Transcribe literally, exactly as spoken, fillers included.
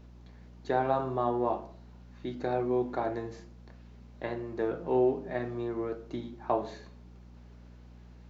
Jalan Mawar Figaro Gardens and The Old Admiralty House